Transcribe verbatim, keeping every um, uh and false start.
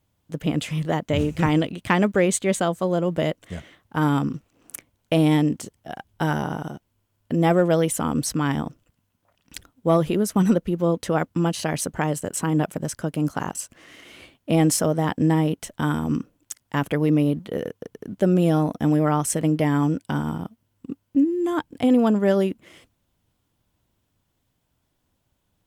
the pantry that day. You kind of you kind of braced yourself a little bit, yeah. um, and uh, never really saw him smile. Well, he was one of the people, to our much to our surprise, that signed up for this cooking class. And so that night, um, after we made uh, the meal and we were all sitting down, uh, not anyone really